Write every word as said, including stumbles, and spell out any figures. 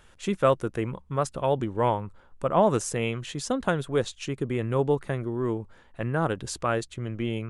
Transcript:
She felt that they must all be wrong, but all the same, she sometimes wished she could be a noble kangaroo and not a despised human being.